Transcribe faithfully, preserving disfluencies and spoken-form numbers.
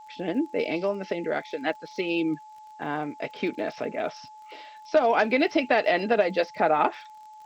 they angle in the same direction at the same um, acuteness, I guess. So I'm going to take that end that I just cut off,